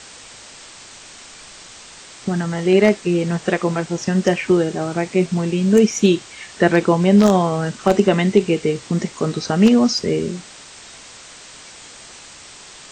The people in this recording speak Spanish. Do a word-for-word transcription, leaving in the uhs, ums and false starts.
Bueno, me alegra que nuestra conversación te ayude, la verdad que es muy lindo y sí, te recomiendo enfáticamente que te juntes con tus amigos. Eh,